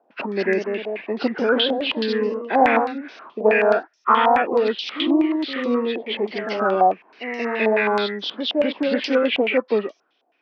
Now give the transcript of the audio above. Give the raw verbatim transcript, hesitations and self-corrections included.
committed in comparison to um, where I was truly, truly taken care of, and this, this relationship was